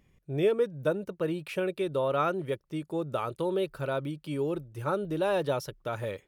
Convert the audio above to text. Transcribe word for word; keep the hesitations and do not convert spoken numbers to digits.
नियमित दंत परीक्षण के दौरान व्यक्ति को दाँतों में खराबी की ओर ध्यान दिलाया जा सकता है।